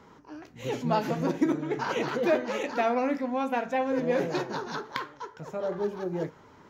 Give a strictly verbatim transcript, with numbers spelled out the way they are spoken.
مخصوص دوران که ما سرچه بودیم. قصر گوش بگیر.